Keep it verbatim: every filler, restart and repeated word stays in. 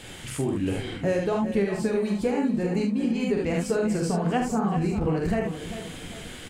Foule. Euh, donc, ce week-end, des milliers de personnes se sont rassemblées pour le trajet.